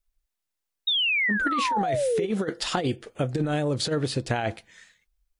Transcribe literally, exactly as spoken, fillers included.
I'm pretty sure my favorite type of denial of service attack